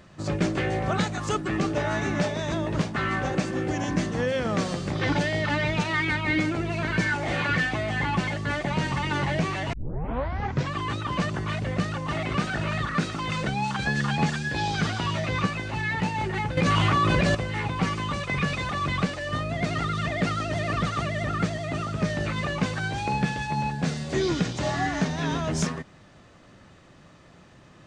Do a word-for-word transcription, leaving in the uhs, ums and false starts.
Well, I got something from the A M that is moving in the air.